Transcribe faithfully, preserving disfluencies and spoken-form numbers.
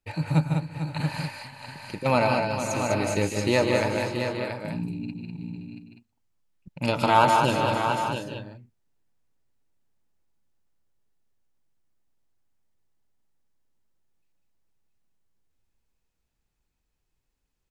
Kita marah masih pada siap-siap ya. Hmm, nggak kerasa ya.